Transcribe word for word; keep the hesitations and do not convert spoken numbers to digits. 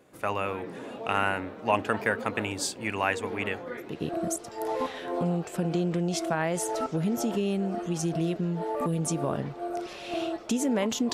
Fellow um, long-term care companies utilize what we do. Begegnest. Und von denen du nicht weißt, wohin sie gehen, wie sie leben, wohin sie wollen. Diese Menschen